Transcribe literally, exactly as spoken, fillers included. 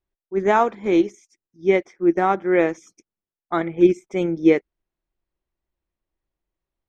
without haste, yet without rest, unhasting yet.